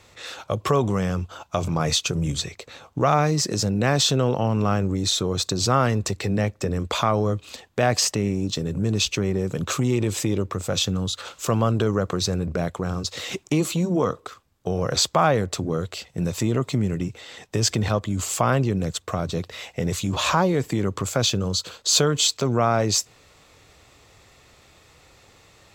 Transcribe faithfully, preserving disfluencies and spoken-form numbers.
a program of Maestra Music. Rise is a national online resource designed to connect and empower backstage and administrative and creative theater professionals from underrepresented backgrounds. If you work or aspire to work in the theater community, this can help you find your next project. And if you hire theater professionals, search the Rise